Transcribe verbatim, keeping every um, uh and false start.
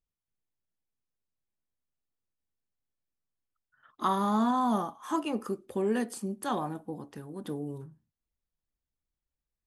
아, 하긴 그 벌레 진짜 많을 것 같아요. 그죠?